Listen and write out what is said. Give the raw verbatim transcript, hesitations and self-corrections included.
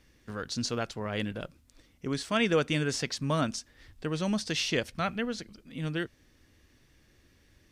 introverts, and so that's where I ended up. It was funny, though, at the end of the six months, there was almost a shift. Not there was, you know, there